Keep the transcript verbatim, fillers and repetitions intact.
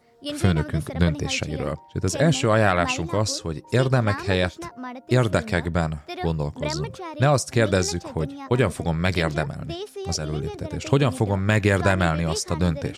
főnökünk döntéseiről. És az első ajánlásunk az, hogy érdemek helyett érdekekben gondolkozzunk. Ne azt kérdezzük, hogy hogyan fogom megérdemelni az előléptetést, hogyan fogom megérdemelni azt a döntést.